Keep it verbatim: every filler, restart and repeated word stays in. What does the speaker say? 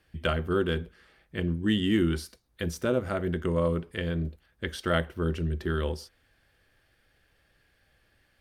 diverted and reused instead of having to go out and extract virgin materials.